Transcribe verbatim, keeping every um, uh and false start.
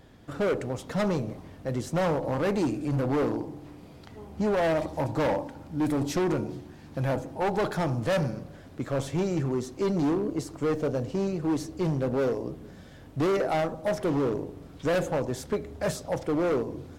heard was coming and is now already in the world. You are of God, little children, and have overcome them, because he who is in you is greater than he who is in the world. They are of the world, therefore they speak as of the world,